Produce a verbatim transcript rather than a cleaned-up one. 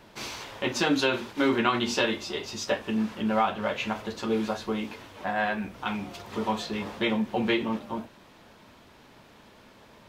In terms of moving on, you said it's, it's a step in, in the right direction after Toulouse last week, um, and we've obviously been un unbeaten on, on